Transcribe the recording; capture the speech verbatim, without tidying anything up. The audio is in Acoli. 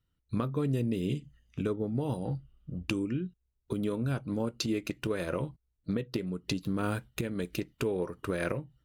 ma gonye ni lobo mo dul onyo ngat mo tye ki twero me timo tic ma keme ki turo twero